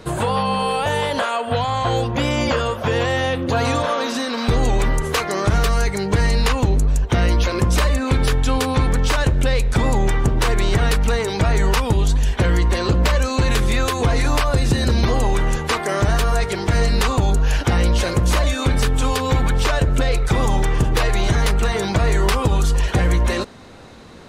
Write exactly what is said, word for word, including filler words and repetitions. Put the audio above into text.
For and I won't be a victim. Why you always in the mood? Fuck around like I'm brand new. I ain't tryna tell you what to do, but try to play cool. Baby, I ain't playing by your rules. Everything look better with a view. Why you always in the mood? Fuck around like I'm brand new. I ain't tryna tell you what to do, but try to play cool. Baby, I ain't playing by your rules. Everything